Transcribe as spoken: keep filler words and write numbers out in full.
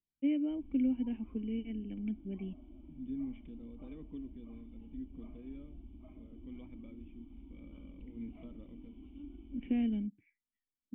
هي بقى وكل واحد راح الكلية المناسبة ليه. دي المشكلة، هو تقريبا كله كده لما تيجي الكلية آه، كل واحد بقى بيشوف آه، ونتفرق وكده. فعلا.